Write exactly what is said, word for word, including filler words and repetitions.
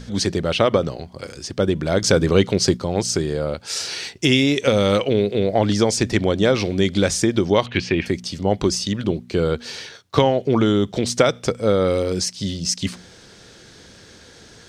Ou c'était machin, bah non, euh, c'est pas des blagues, ça a des vraies conséquences. Et, euh, et euh, on, on, en lisant ces témoignages, on est glacé de voir que c'est effectivement possible. Donc, euh, quand on le constate, euh, ce qui, ce qui